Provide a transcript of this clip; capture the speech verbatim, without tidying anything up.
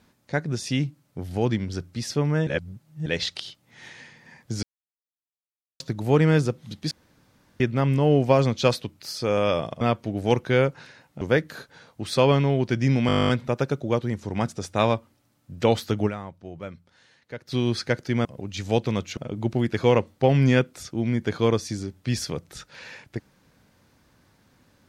как да си водим, записваме бележки. Ще говорим за една много важна част от една поговорка човек, особено от един момент нататък, когато информацията става доста голяма по обем. Както, както има от живота на човек. Глуповите хора помнят, умните хора си записват.